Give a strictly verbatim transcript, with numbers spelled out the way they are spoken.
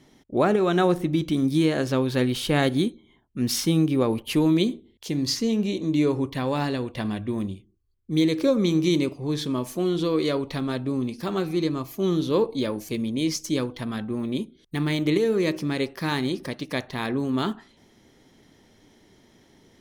Wale wanaothibiti njia za uzalishaji, msingi wa uchumi, kimsingi ndio hutawala utamaduni. Mielekeo mingine kuhusu mafunzo ya utamaduni kama vile mafunzo ya ufeministi ya utamaduni na maendeleo ya Kimarekani katika taaluma